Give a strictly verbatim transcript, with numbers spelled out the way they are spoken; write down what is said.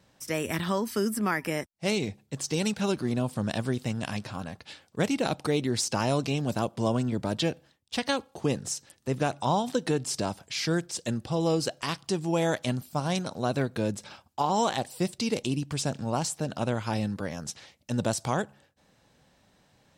Stay at Whole Foods Market. Hey, it's Danny Pellegrino from Everything Iconic. Ready to upgrade your style game without blowing your budget? Check out Quince. They've got all the good stuff, shirts and polos, activewear, and fine leather goods, all at fifty to eighty percent less than other high-end brands. And the best part?